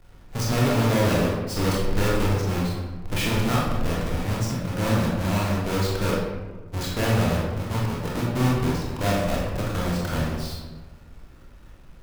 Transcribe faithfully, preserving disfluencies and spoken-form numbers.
It's the end of the day, so let's prepare for this news. We should not prepare for handsome women and those good. His grandmother, who is glad that occurs kindness.